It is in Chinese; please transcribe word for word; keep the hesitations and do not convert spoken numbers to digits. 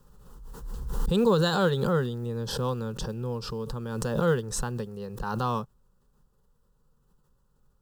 苹果在二零二零年的时候呢，承诺说他们要在二零三零年达到